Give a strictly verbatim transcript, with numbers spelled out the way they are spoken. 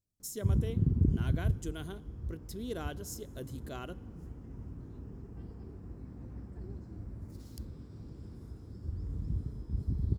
तस्य मते नागार्जुनः पृथ्वीराजस्य अधिकार